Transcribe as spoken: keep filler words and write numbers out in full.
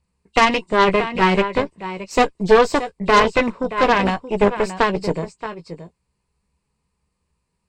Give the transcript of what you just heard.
Botanic garden director sir Joseph Dalton ഹൂക്കറാണ് ഇത് പ്രസ്താവിച്ചത്.